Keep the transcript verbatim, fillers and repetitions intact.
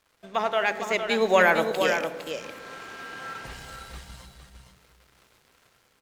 অব্যাহত ৰাখিছে বিহু বৰাৰক্ষীয়ে।